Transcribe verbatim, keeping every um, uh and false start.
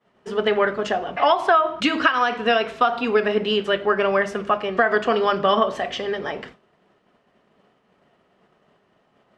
is what they wore to Coachella. Also, do kind of like that they're like, fuck you, we're the Hadids, like we're gonna wear some fucking Forever twenty-one boho section and like